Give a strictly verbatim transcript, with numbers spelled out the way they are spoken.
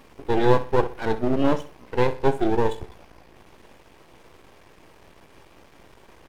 superior por algunos restos fibrosos.